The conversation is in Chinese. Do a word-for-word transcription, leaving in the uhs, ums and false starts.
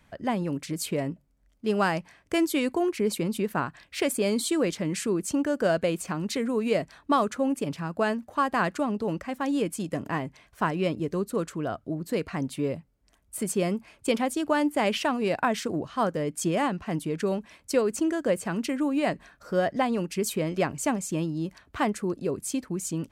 滥用职权。另外，根据公职选举法，涉嫌虚伪陈述亲哥哥被强制入院、冒充检察官、夸大撞动开发业绩等案，法院也都作出了无罪判决。此前，检察机关在上月二十五号的结案判决中，就亲哥哥强制入院和滥用职权两项嫌疑，判处有期徒刑